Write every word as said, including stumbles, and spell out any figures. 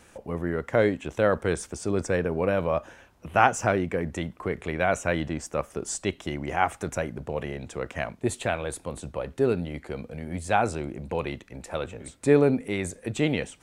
Whether you're a coach, a therapist, facilitator, whatever, that's how you go deep quickly. That's how you do stuff that's sticky. We have to take the body into account. This channel is sponsored by Dylan Newcomb and Uzazu Embodied Intelligence. Dylan is a genius.